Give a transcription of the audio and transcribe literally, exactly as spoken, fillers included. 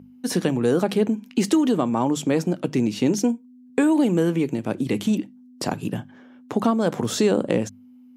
Til Remoulade-raketten. I studiet var Magnus Madsen og Dennis Jensen. Øvrige medvirkende var Ida Kiel. Tak, Ida. Programmet er produceret af